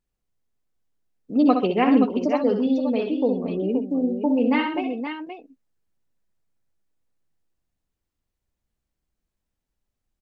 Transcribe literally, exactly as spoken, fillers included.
Nhưng mà kể ra mình cũng chưa bao giờ đi mấy cái vùng ở dưới khu, khu miền Nam ấy.